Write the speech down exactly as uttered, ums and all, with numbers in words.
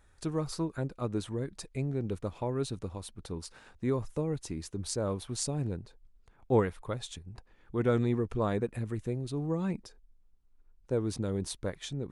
Doctor Russell and others wrote to England of the horrors of the hospitals. The authorities themselves were silent, or if questioned, would only reply that everything was all right. There was no inspection that